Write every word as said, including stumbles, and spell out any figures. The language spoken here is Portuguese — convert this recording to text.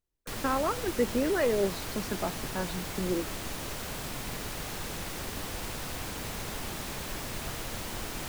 Está lá, mas aquilo é, eles estão sempre a aceitar gente sem grupo.